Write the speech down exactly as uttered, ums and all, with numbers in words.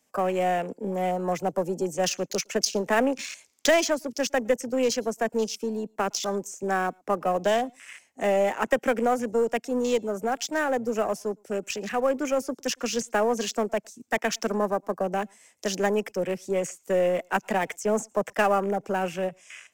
pokoje, można powiedzieć, zeszły tuż przed świętami. Część osób też tak decyduje się w ostatniej chwili, patrząc na pogodę, a te prognozy były takie niejednoznaczne, ale dużo osób przyjechało i dużo osób też korzystało. Zresztą taki, taka sztormowa pogoda też dla niektórych jest atrakcją. Spotkałam na plaży